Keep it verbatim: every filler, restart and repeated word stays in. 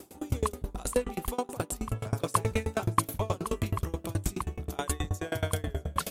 I said before party, cause I get that before no be property. I didn't tell you.